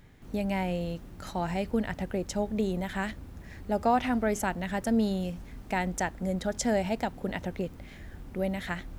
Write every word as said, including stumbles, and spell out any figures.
ยังไงขอให้คุณอัธกฤษโชคดีนะคะแล้วก็ทางบริษัทนะคะจะมีการจัดเงินชดเชยให้กับคุณอัธกฤษด้วยนะคะ